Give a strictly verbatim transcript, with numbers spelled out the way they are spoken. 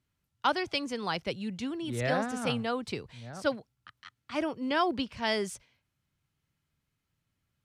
other things in life that you do need yeah. skills to say no to. Yep. So I don't know, because